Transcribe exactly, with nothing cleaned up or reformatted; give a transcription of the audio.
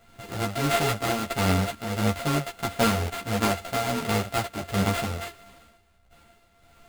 Reducing brain change has improved performance in both time and effective conditions.